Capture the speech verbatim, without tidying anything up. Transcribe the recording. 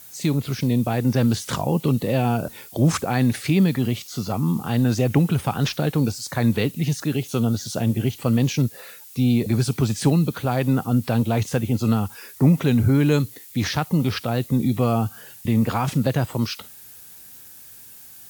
Beziehung zwischen den beiden sehr misstraut und er ruft ein Femegericht zusammen, eine sehr dunkle Veranstaltung. Das ist kein weltliches Gericht, sondern es ist ein Gericht von Menschen, die gewisse Positionen bekleiden und dann gleichzeitig in so einer dunklen Höhle wie Schattengestalten über den Grafen Wetter vom St-